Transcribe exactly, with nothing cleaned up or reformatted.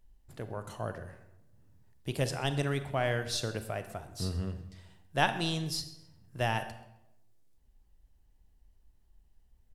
to work harder because I'm going to require certified funds. Mm-hmm. That means that